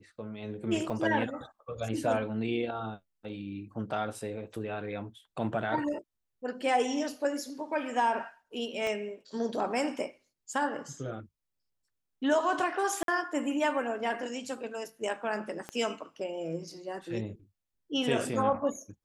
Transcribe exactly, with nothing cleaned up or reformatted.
con, mi- con mis Sí, compañeros, claro. organizar Sí, algún día y juntarse, estudiar, digamos, comparar. claro, porque ahí os podéis un poco ayudar y, eh, mutuamente, ¿sabes? Claro. Luego otra cosa, te diría, bueno, ya te he dicho que es lo de estudiar con antelación, porque eso ya te digo. Sí, Y sí, lo- sí, luego, me... pues,